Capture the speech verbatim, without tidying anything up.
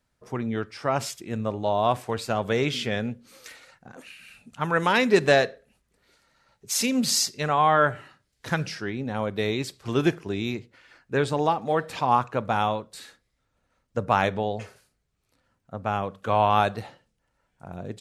putting your trust in the law for salvation, I'm reminded that it seems in our country nowadays, politically, there's a lot more talk about the Bible, about God. Uh, it